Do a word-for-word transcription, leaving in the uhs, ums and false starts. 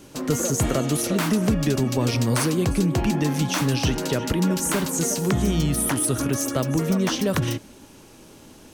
Та сестра, досліди вибір уважно, за яким піде вічне життя. Прийми в серце своє Ісуса Христа, бо Він є шлях